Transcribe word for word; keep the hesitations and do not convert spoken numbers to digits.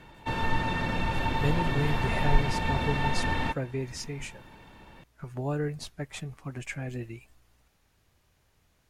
Many blame the Harris government's privatization of water inspection for the tragedy.